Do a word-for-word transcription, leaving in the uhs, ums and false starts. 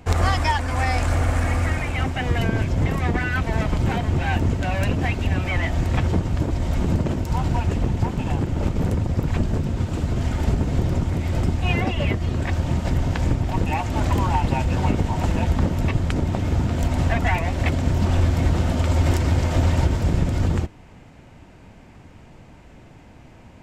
I got in the way. We're kind of helping the new arrival of a puddle bus, so it'll take you a minute. Here he is. Okay, I'll circle around out there. Wait for me, okay? No problem.